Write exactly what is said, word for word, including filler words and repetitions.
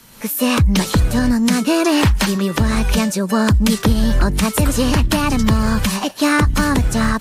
癖の人の流れ君は感情を右を立ちるし誰も笑顔のジョブ